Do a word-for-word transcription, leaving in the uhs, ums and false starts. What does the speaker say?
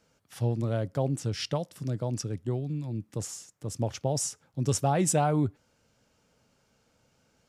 von einer ganzen Stadt, von einer ganzen Region und das, das macht Spass. Und das weiss auch